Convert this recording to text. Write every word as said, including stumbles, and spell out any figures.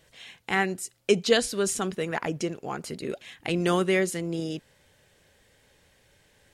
And it just was something that I didn't want to do. I know there's a need.